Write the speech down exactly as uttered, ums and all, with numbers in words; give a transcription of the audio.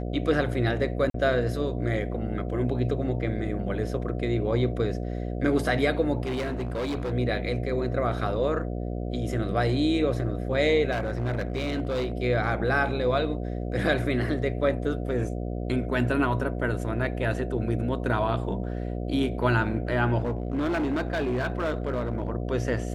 Y pues al final de cuentas eso me, como me pone un poquito como que medio molesto porque digo, oye, pues me gustaría como que vieran de que, oye, pues mira, él qué buen trabajador y se nos va a ir o se nos fue, la verdad sí me arrepiento, hay que hablarle o algo, pero al final de cuentas pues encuentran a otra persona que hace tu mismo trabajo y con la, a lo mejor no la misma calidad, pero, pero a lo mejor pues es